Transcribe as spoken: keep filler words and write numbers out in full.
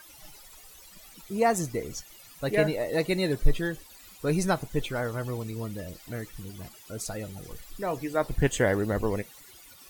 he has his days, like yeah. any like any other pitcher. But he's not the pitcher I remember when he won the American League uh, Cy Young Award. No, he's not the pitcher I remember when he.